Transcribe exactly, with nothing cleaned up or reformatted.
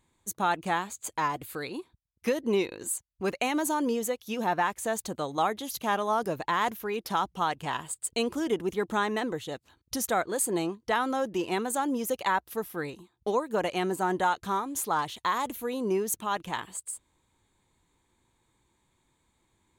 Podcasts ad-free? Good news. With Amazon Music, you have access to the largest catalog of ad-free top podcasts included with your Prime membership. To start listening, download the Amazon Music app for free or go to amazon.com slash ad-free news podcasts.